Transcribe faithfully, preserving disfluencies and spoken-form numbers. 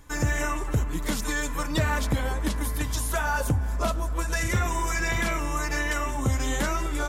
Ликаш ти върняшка и пристича сразу. Лапо бъде ю, иде ю, иде ю, иде ю.